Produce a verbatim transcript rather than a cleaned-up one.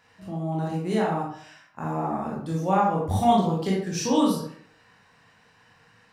On arrivait à à devoir prendre quelque chose